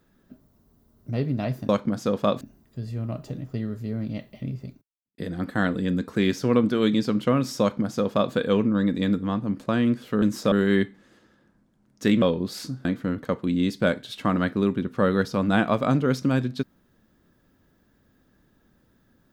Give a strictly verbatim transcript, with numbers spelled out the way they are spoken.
Maybe Nathan. Lock myself up. Because you're not technically reviewing anything. Yeah, no, I'm currently in the clear. So what I'm doing is I'm trying to psych myself up for Elden Ring at the end of the month. I'm playing through and through Demon Souls, I think from a couple of years back, just trying to make a little bit of progress on that. I've underestimated just